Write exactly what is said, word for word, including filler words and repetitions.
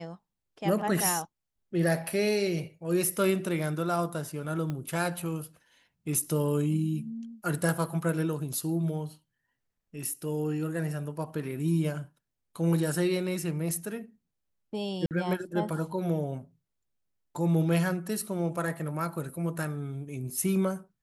¿Qué ha No, pues pasado? mira que hoy estoy entregando la dotación a los muchachos, estoy, Mm. ahorita fue a comprarle los insumos, estoy organizando papelería. Como ya se viene el semestre, Sí, siempre ya me lo preparo estás. como, como un mes antes, como para que no me acuerde como tan encima.